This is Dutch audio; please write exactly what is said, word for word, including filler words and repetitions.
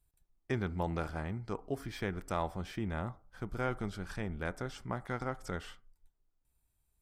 In het Mandarijn, de officiële taal van China, gebruiken ze geen letters, maar karakters.